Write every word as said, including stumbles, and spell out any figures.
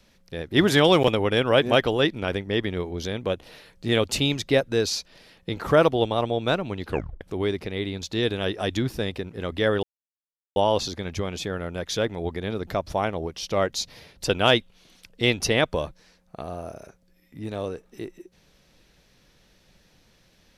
Yeah, he was the only one that went in, right? Yeah. Michael Leighton, I think, maybe knew it was in. But, you know, teams get this incredible amount of momentum when you go the way the Canadians did. And I, I do think, and, you know, Gary Lawless is going to join us here in our next segment. We'll get into the Cup final, which starts tonight in Tampa. Uh, you know, it,